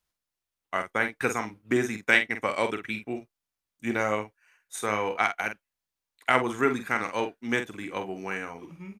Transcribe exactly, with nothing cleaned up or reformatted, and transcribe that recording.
I think 'cause I'm busy thinking for other people, you know? So, I I I was really kinda o mentally overwhelmed. Mhm.